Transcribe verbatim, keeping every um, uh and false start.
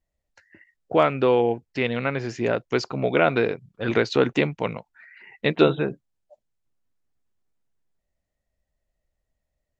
cuando tiene una necesidad pues como grande, el resto del tiempo no. Entonces,